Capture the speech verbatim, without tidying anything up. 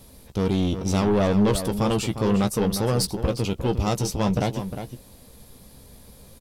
ktorý zaujal množstvo fanúšikov na celom Slovensku, pretože klub há cé Slovan Bratislava